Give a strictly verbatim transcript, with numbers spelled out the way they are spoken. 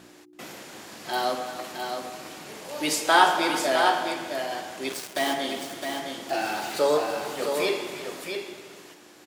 Uh, uh, we start with, we start with, uh, with Spanish. Spanish. Uh, so, uh, your feet, your feet.